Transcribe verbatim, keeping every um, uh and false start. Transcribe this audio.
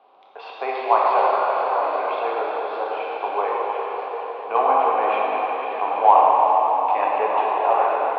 Space-flight satellites are safer than such away. No information from one can get to the other.